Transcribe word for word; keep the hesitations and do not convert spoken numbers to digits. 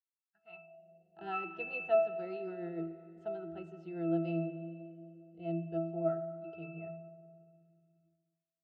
Okay. Uh, give me a sense of where you were, some of the places you were living in before you came here.